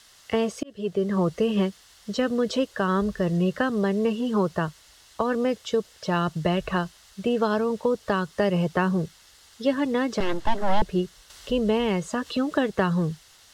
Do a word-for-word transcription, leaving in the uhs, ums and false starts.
ऐसे भी दिन होते हैं जब मुझे काम करने का मन नहीं होता और मैं चुपचाप बैठा दीवारों को ताकता रहता हूँ, यह न जानते हुए भी कि मैं ऐसा क्यों करता हूँ।